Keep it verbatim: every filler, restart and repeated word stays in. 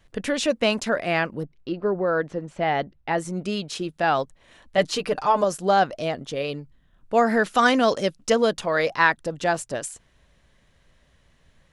Patricia thanked her aunt with eager words and said, as indeed she felt, that she could almost love Aunt Jane for her final, if dilatory, act of justice.